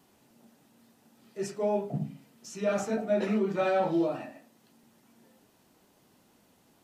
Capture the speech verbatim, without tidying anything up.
इसको सियासत में भी उलझाया हुआ है।